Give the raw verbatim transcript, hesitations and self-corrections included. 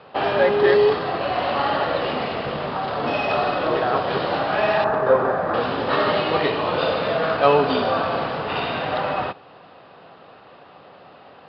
Thank you. L D.